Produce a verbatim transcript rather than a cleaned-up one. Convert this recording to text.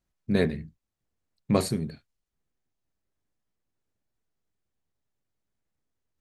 네네. 맞습니다.